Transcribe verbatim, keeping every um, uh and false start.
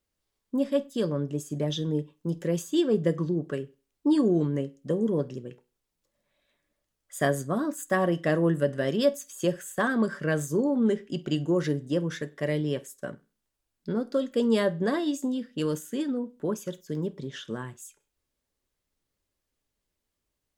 Не хотел он для себя жены ни красивой да глупой, ни умной да уродливой. Созвал старый король во дворец всех самых разумных и пригожих девушек королевства, но только ни одна из них его сыну по сердцу не пришлась.